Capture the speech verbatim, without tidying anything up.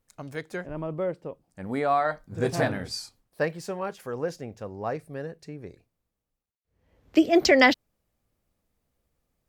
I'm Victor. And I'm Alberto. And we are The, the Tenors. Tenors. Thank you so much for listening to Life Minute T V. The International